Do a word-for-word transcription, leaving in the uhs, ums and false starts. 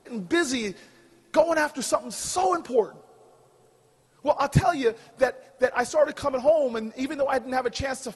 busy going after something so important. Well, I'll tell you that, that I started coming home, and even though I didn't have a chance to